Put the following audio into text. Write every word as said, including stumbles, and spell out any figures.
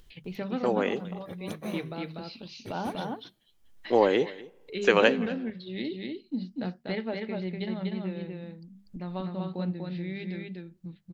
Et c'est vrai, maintenant, Ouais. on a fait des débat sur ça. Ouais, c'est Et vrai. aujourd'hui, je t'appelle parce que j'ai bien envie de d'avoir ton point de vue, de